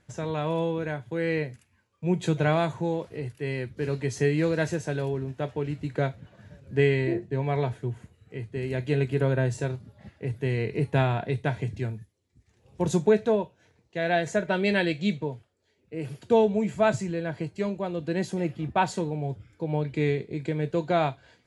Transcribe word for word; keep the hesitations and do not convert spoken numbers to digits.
Hacer la obra fue mucho trabajo, este, pero que se dio gracias a la voluntad política de, de Omar Lafluf, este, y a quien le quiero agradecer este, esta, esta gestión. Por supuesto que agradecer también al equipo. Es todo muy fácil en la gestión cuando tenés un equipazo como, como el, que, el que me toca